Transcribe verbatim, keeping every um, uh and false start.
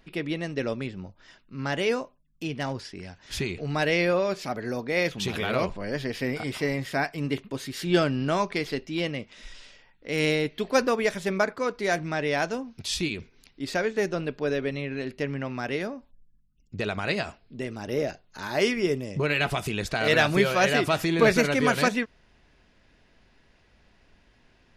que vienen de lo mismo. Mareo y náusea. Sí. Un mareo, ¿sabes lo que es? Un sí, mareo, claro. Pues ese, claro. Ese, esa indisposición, ¿no?, que se tiene. Eh, ¿Tú cuando viajas en barco te has mareado? Sí. ¿Y sabes de dónde puede venir el término mareo? ¿De la marea? De marea. Ahí viene. Bueno, era fácil esta Era relación. Muy fácil. Era fácil pues es que más ¿eh? fácil...